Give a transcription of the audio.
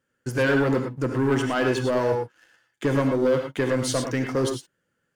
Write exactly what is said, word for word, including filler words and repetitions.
there where the, the Brewers might as well give them a look, give them something close